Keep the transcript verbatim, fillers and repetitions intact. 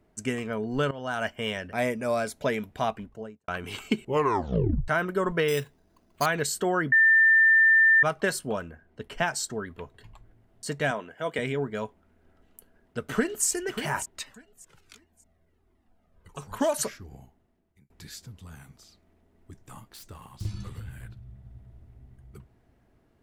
It's getting a little out of hand. I didn't know I was playing Poppy Playtime. Whatever. Time to go to bed. Find a story about this one. The cat storybook. Sit down. Okay, here we go. The Prince and the Prince, Cat. Prince, Prince. Across the shore, in distant lands, with dark stars overhead, the